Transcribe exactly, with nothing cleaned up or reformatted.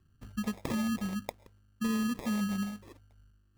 Defendant, new candidate.